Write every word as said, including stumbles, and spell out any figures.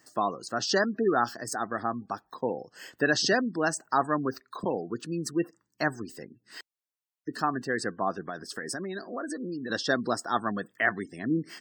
follows. Vashem birach es Avraham bakol. That Hashem blessed Avram with kol, which means with everything. The commentaries are bothered by this phrase. I mean, what does it mean that Hashem blessed Avram with everything? I mean,